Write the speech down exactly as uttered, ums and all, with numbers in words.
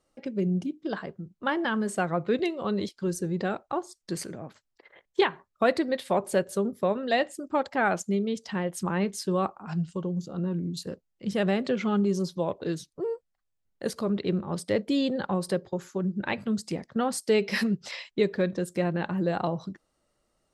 Gewinnen, die bleiben. Mein Name ist Sarah Böning und ich grüße wieder aus Düsseldorf. Ja, heute mit Fortsetzung vom letzten Podcast, nämlich Teil zwei zur Anforderungsanalyse. Ich erwähnte schon, dieses Wort ist, es kommt eben aus der D I N, aus der profunden Eignungsdiagnostik. Ihr könnt es gerne alle auch